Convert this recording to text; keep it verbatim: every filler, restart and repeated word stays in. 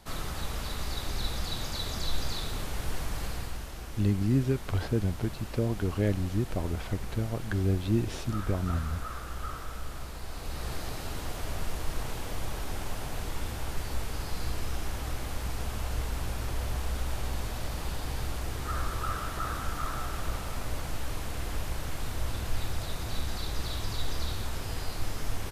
L'église possède un petit orgue réalisé par le facteur Xavier Silbermann.